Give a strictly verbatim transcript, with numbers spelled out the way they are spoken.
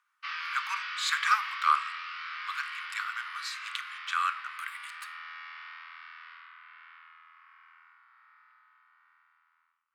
مےٚ کوٚر سٮ۪ٹھاہ مُطالعہٕ مگر امتحانن منٛز ہیٚکِم نہٕ جان نمبر أنِتھ